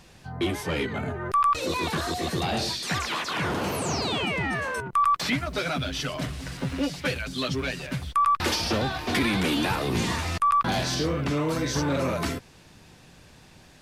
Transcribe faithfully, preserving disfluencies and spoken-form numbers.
F M. Flash. Si no t'agrada això, opera't les orelles. Soc criminal. Això no és una ràdio.